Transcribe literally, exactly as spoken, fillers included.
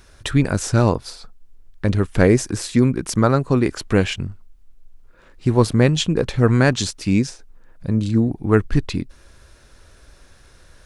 between ourselves, and her face assumed its melancholy expression. He was mentioned at Her Majesty's, and you were pitied.